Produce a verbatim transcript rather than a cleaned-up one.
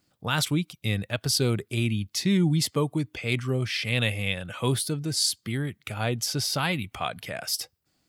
Last week in episode eighty-two, we spoke with Pedro Shanahan, host of the Spirit Guide Society podcast.